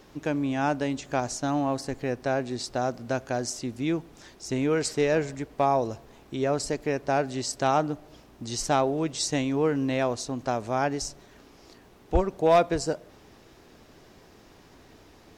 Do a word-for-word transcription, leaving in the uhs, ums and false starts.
encaminhada a indicação ao secretário de Estado da Casa Civil, senhor Sérgio de Paula, e ao secretário de Estado de Saúde, senhor Nelson Tavares, por cópias